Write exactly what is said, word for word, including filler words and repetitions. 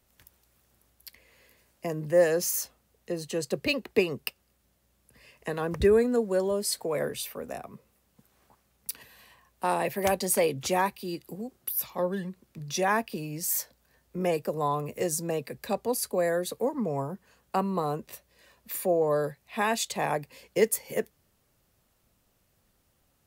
And this is just a pink pink. And I'm doing the willow squares for them. Uh, I forgot to say, Jackie, oops, sorry, Jackie's make along is make a couple squares or more a month for hashtag It's Hip